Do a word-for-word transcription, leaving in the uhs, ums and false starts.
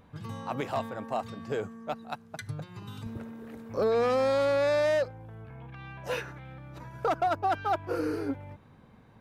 I'll be huffing and puffing too. uh...